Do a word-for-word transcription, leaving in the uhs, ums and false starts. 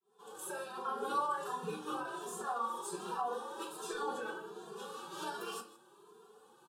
So I'm relying on people like yourself to help these children.